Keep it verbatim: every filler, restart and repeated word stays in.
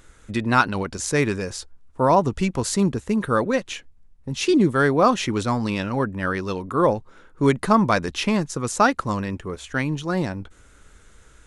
She did not know what to say to this, for all the people seemed to think her a witch, and she knew very well she was only an ordinary little girl who had come by the chance of a cyclone into a strange land.